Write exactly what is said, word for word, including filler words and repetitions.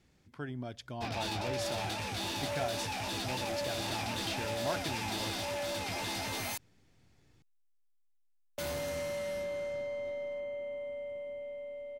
pretty much gone by the wayside because nobody's got a dominant share of the market anymore.